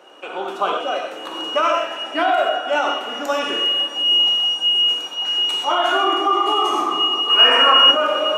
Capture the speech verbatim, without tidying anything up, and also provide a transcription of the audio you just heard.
Hold it tight. Got it. Got it. Yeah. Where's your laser? All right, move, move, move. Laser up, good.